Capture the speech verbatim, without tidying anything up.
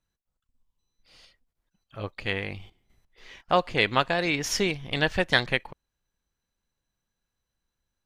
Ok. Ok, magari sì, in effetti anche